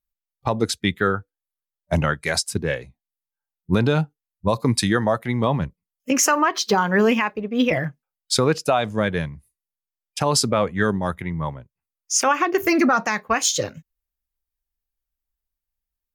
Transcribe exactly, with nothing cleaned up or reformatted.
public speaker, and our guest today. Linda, welcome to Your Marketing Moment. Thanks so much, John. Really happy to be here. So let's dive right in. Tell us about your marketing moment. So I had to think about that question.